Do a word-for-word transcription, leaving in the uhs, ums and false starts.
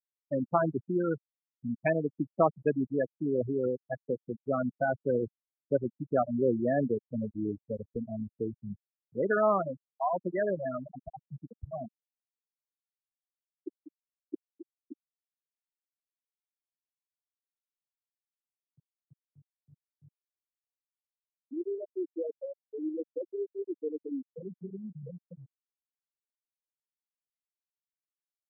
and trying to hear and kind of the chief talk of W G X T will hear access to John Sasso, Trevor Teachout, and Will Yandick interviews that have been on the station. Later on, it's all together now. I'm passing to the front.